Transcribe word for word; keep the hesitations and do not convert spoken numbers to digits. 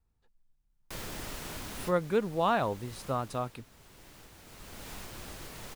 For a good while, these thoughts occupied